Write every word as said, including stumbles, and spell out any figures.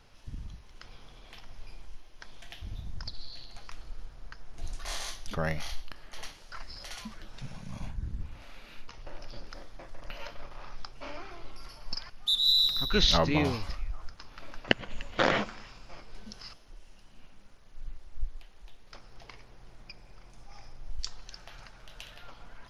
Great. How could steal?